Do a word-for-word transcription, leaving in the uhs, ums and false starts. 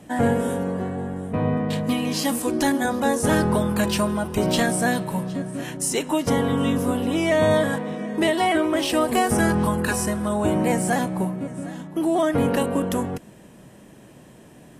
Nilishafuta namba zako, nkachoma picha zako, sikujali nilivolia mbele ya mashoga zako, nkasema wende zako, nguo nikakutupa.